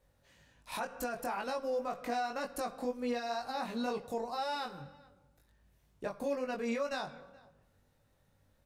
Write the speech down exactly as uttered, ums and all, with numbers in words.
حتى تعلموا مكانتكم يا أهل القرآن. يقول نبينا